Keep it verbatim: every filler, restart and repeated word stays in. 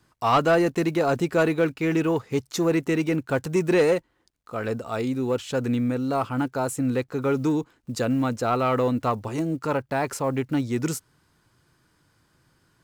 ಆದಾಯ ತೆರಿಗೆ ಅಧಿಕಾರಿಗಳ್ ಕೇಳಿರೋ ಹೆಚ್ಚುವರಿ ತೆರಿಗೆನ್ ಕಟ್ದಿದ್ರೆ ಕಳೆದ್ ಐದು ವರ್ಷದ್ ನಿಮ್ಮೆಲ್ಲಾ ಹಣಕಾಸಿನ್ ಲೆಕ್ಕಗಳ್ದು ಜನ್ಮ ಜಾಲಾಡೋಂಥ ಭಯಂಕರ ಟ್ಯಾಕ್ಸ್ ಆಡಿಟ್ನ ಎದುರಿಸ್